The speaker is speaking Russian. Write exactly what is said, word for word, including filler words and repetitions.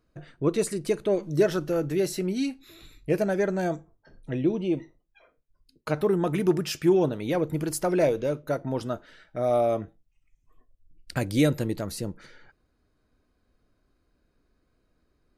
Вот если те, кто держит две семьи, это, наверное, люди, которые могли бы быть шпионами. Я вот не представляю, да, как можно э, агентами там всем.